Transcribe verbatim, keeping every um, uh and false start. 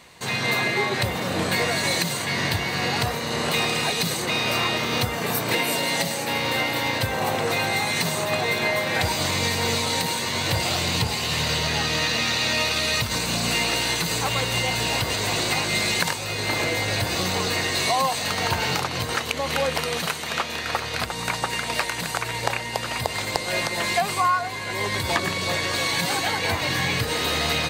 There's Wally.